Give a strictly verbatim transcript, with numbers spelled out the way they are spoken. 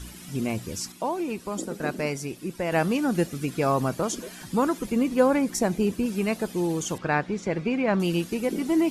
γυναίκες. Όλοι λοιπόν στο τραπέζι υπεραμείνονται του δικαιώματος, μόνο που την ίδια ώρα η Ξανθίπη, η γυναίκα του Σωκράτη, σερβίρει αμίλητη γιατί δεν